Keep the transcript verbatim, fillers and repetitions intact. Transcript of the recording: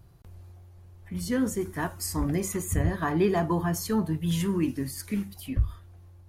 Plusieurs étapes sont nécessaires à l'élaboration de bijoux et de sculptures.